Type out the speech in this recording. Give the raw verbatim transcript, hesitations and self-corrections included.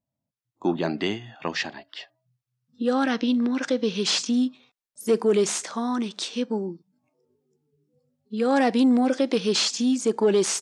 گوینده روشنک. یا رب این مرغ بهشتی ز گلستان که بود؟ یا رب این مرغ بهشتی ز گلستان